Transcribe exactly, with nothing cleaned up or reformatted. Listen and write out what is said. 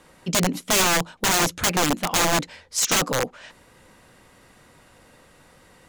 He didn't feel when I was pregnant that I would struggle.